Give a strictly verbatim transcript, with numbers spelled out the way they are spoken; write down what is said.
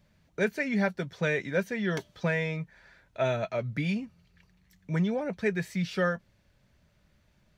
let's say you have to play, let's say you're playing uh, a B. When you want to play the C sharp,